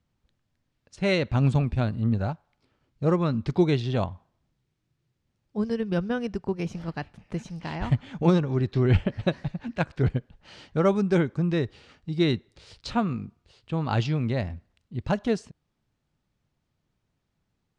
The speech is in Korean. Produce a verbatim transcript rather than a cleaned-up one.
새 방송편입니다. 여러분 듣고 계시죠? 오늘은 몇 명이 듣고 계신 것 같으신가요? 오늘은 우리 둘, 딱 둘. 여러분들 근데 이게 참 좀 아쉬운 게 이 팟캐스트